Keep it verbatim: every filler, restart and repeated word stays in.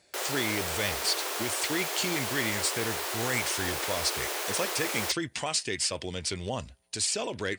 three Advanced, with three key ingredients that are great for your prostate. It's like taking three prostate supplements in one. To celebrate,